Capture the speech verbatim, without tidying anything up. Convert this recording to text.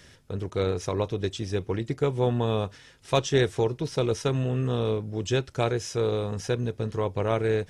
pentru că s-a luat o decizie politică, vom face efortul să lăsăm un buget care să însemne pentru apărare